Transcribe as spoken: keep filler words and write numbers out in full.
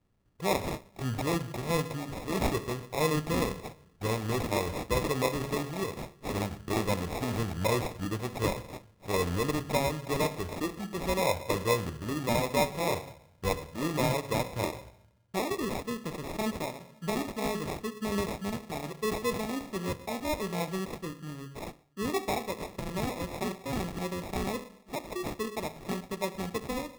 Papa, I'm glad God to accept us all the time. Don't let us start the mother so good. And those are the season's most beautiful clothes. For a limited time, get up to fifty percent off by going to blue nile dot com. That's blue nile dot com. How do you speak of the sunflower? That's why the statement of sunflower is designed for your ever-evolving sweet needs. Read about it. Now it's confirmed by the science. Helps you sleep at a comfortable temperature.